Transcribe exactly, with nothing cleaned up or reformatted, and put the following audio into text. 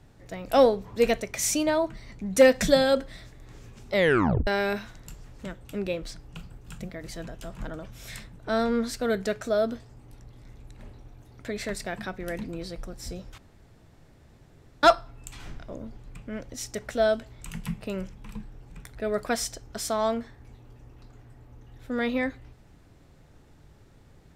thing. Oh, they got the casino, the club, uh, yeah, in games. I think I already said that though. I don't know. Um, let's go to the club. Pretty sure it's got copyrighted music. Let's see. Oh, oh, it's the club. Can go request a song from right here.